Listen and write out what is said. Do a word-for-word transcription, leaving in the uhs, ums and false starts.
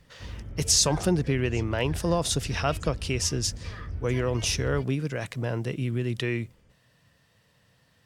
it's something to be really mindful of. So if you have got cases where you're unsure, we would recommend that you really do